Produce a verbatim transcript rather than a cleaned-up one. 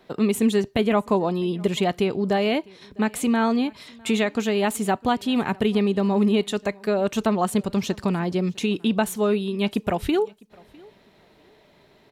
myslím, že päť rokov oni držia tie údaje maximálne. Čiže akože ja si zaplatím a príde mi domov niečo, tak čo tam vlastne potom všetko nájdem? Či iba svoj nejaký profil?